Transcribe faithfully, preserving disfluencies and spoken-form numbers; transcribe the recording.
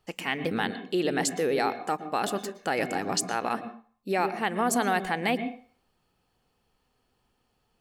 se Candyman ilmestyy ja tappaa sut tai jotain vastaavaa. Ja hän vaan sanoi, että hän ei